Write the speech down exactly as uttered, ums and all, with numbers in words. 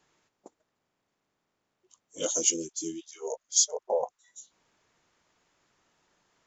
я хочу найти видео все о